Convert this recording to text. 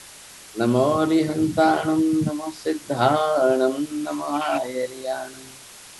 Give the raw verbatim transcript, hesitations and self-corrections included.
नमो रिहंताणं नमो सिद्धाणं नमो आयर्याणं